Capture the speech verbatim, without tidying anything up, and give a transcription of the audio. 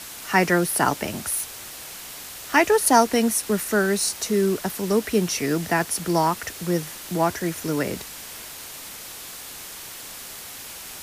hydrosalpinx. Hydrosalpinx refers to a fallopian tube that's blocked with watery fluid.